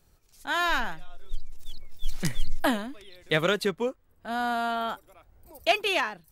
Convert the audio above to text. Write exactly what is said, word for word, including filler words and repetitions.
ఎవరో చెప్పు. ఎన్టీఆర్.